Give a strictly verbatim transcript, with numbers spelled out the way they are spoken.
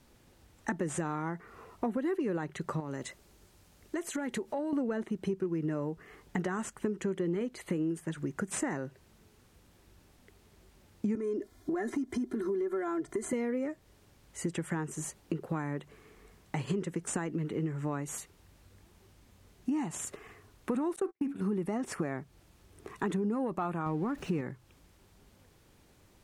a bazaar, or whatever you like to call it. Let's write to all the wealthy people we know and ask them to donate things that we could sell. You mean wealthy people who live around this area? Sister Frances inquired, a hint of excitement in her voice. Yes, but also people who live elsewhere and who know about our work here.